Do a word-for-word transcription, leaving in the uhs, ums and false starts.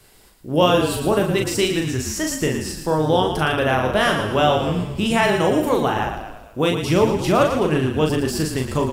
was one of Nick Saban's assistants for a long time at Alabama. Well, he had an overlap when Joe Judge was an assistant coach